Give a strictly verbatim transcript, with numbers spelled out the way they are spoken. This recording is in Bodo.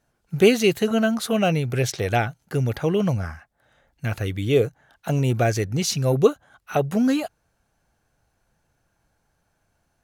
बे जेथोगोनां सनानि ब्रेसलेटआ गोमोथावल' नङा, नाथाय बेयो आंनि बाजेटनि सिङावबो आबुङै।